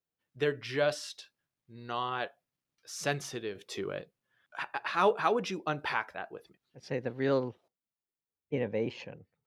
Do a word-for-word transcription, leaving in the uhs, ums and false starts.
they're just not sensitive to it. H- how how would you unpack that with me? I'd say the real innovation